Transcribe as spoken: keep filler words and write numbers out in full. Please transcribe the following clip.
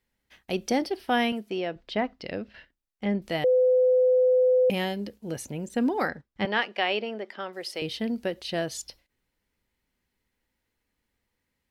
identifying the objective, and then and listening some more. And not guiding the conversation, but just